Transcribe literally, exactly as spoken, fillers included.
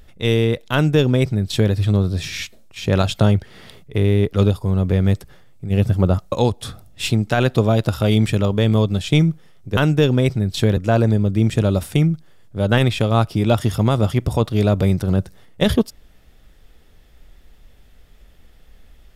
under maintenance שואלת, יש לנו שאלה שתיים, לא יודע איך קוראים לה באמת, היא נראית נחמדה. אות, שינתה לטובה את החיים של הרבה מאוד נשים, under maintenance שואלת, גדלה לממדים של אלפים, ועדיין נשארה הקהילה הכי חמה והכי פחות רעילה באינטרנט. איך יוצא?